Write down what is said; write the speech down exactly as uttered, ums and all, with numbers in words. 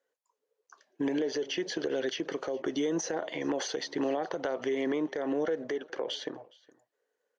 Nell'esercizio della reciproca obbedienza è mossa e stimolata da veemente amore del prossimo.